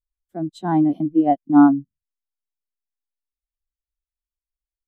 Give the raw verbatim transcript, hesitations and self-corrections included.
from China and Vietnam.